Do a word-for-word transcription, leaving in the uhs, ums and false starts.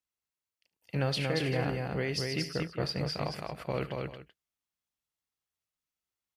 In Australia, raised zebra crossings are called